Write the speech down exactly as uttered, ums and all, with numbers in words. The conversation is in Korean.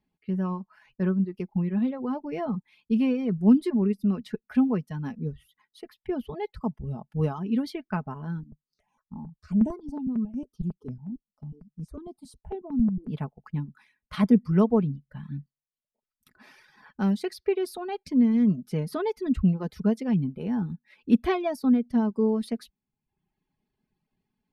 그래서 여러분들께 공유를 하려고 하고요. 이게 뭔지 모르겠지만 저 그런 거 있잖아요. 요 셰익스피어 소네트가 뭐야, 뭐야 이러실까 봐 어 간단히 설명을 해 드릴게요. 그러니까 이 소네트 십팔 번이라고 그냥 다들 불러버리니까. 어 셰익스피어의 소네트는 이제 소네트는 종류가 두 가지가 있는데요. 이탈리아 소네트하고 셰익스